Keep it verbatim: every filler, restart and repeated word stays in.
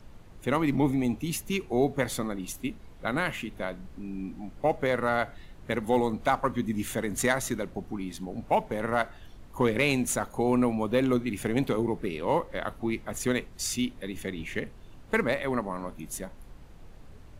fenomeni movimentisti o personalisti, la nascita mh, un po' per, per volontà proprio di differenziarsi dal populismo, un po' per coerenza con un modello di riferimento europeo eh, a cui Azione si riferisce, per me è una buona notizia.